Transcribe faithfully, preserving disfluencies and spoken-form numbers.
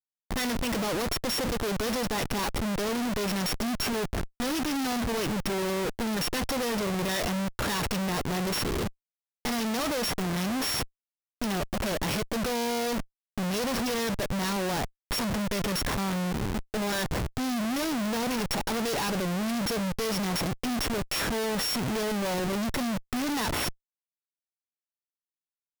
trying to think about what specifically bridges that gap from building a business into really being known for what you do, being respected as a leader, and crafting that legacy. And I know those feelings, you know, okay, I hit the goal, I made it here, but now what? Something big has come. Or being really ready to elevate out of the weeds of business and into a true C E O role where you can be in that